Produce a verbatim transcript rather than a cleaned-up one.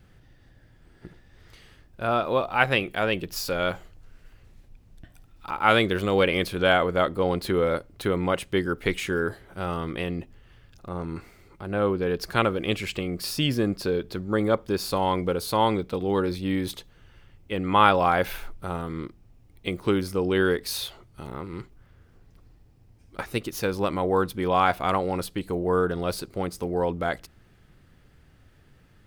Uh, well, I think I think it's uh, I think there's no way to answer that without going to a to a much bigger picture. Um, and um, I know that it's kind of an interesting season to to bring up this song, but a song that the Lord has used in my life um, includes the lyrics. Um, I think it says, "Let my words be life. I don't want to speak a word unless it points the world back to